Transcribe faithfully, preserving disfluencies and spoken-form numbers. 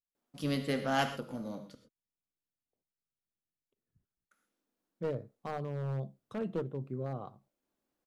決めてバーッとこの、ええ、あの、書いてるときは、